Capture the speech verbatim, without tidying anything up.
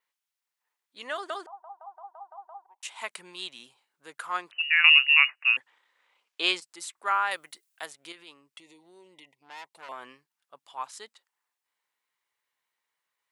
You know, Hecamede, the conqueror, is described as giving to the wounded Macron a posset.